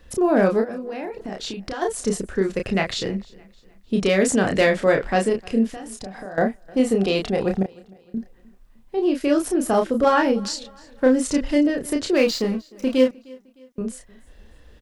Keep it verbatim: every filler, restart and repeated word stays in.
moreover aware that she does disapprove the connection. He dares not therefore at present confess to her his engagement with Marianne, and he feels himself obliged, from his dependent situation, to give